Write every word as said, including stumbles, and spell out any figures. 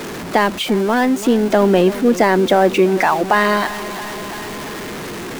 搭荃灣綫到美孚站再轉九巴